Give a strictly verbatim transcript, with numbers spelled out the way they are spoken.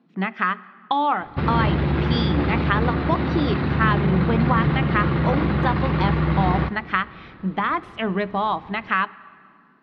นะคะ R I P นะคะแล้วก็ขีดค่ะหรือเว้นวรรคนะคะ O double F off นะคะ That's a rip off นะคะ